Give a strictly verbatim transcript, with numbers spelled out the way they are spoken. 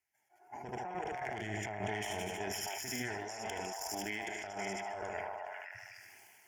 The Private Equity Foundation is City of London's lead founding partner.